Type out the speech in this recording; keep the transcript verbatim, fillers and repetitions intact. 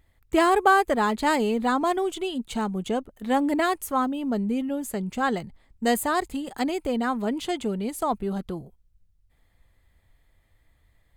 ત્યારબાદ રાજાએ રામાનુજની ઈચ્છા મુજબ રંગનાથસ્વામી મંદિરનું સંચાલન દસારથી અને તેના વંશજોને સોંપ્યું હતું.